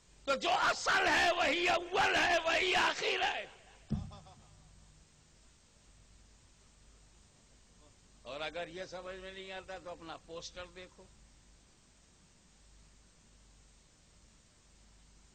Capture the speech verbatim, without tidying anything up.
तो जो असल है वही अव्वल है, वही आखिर है। और अगर ये समझ में नहीं आता तो अपना पोस्टर देखो।